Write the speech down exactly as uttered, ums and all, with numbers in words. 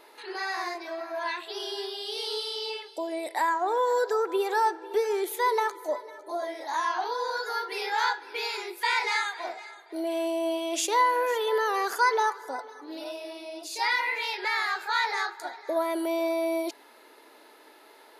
الرحمن الرحيم قل أعوذ برب الفلق قل أعوذ برب الفلق من شر ما خلق من شر ما خلق ومن